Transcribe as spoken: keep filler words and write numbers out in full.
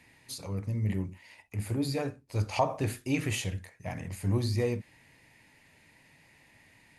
او اتنين مليون، الفلوس دي هتتحط في ايه في الشركه؟ يعني الفلوس دي